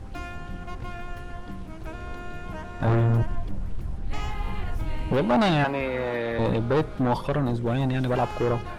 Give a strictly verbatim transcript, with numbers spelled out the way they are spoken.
ايوه. والله انا يعني بقيت مؤخرا اسبوعيا يعني بلعب كوره